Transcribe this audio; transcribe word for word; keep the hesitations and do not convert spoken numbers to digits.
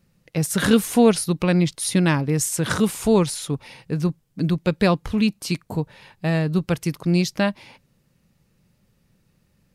esse reforço do plano institucional, esse reforço do, do papel político uh, do Partido Comunista